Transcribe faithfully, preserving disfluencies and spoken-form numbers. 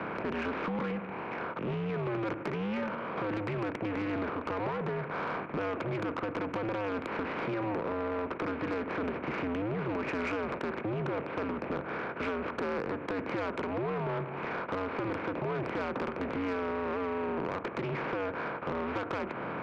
режиссурой. И номер три, любимая книга Елены Хакамады, книга, которая понравится всем, кто разделяет ценности феминизма, очень женская книга, абсолютно женская, это «Театр Моэма», Сомерсет Моэм театр, где актриса в закате